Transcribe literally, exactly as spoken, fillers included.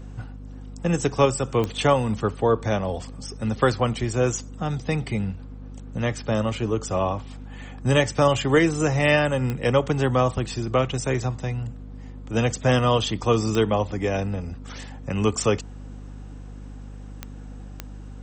Then it's a close-up of Choan for four panels. In the first one she says, I'm thinking. The next panel she looks off. In the next panel she raises a hand and, and opens her mouth like she's about to say something. But the next panel she closes her mouth again and, and looks like